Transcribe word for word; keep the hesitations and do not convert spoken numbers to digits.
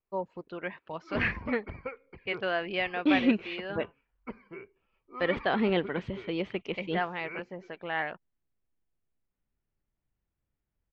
O futuro esposo, que todavía no ha aparecido. Bueno, pero estabas en el proceso, yo sé que sí. Estamos en el proceso, claro.